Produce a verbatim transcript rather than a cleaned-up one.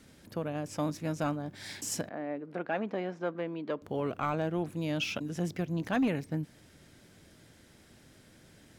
które są związane z drogami dojazdowymi do pól, ale również ze zbiornikami rezydencyjnymi.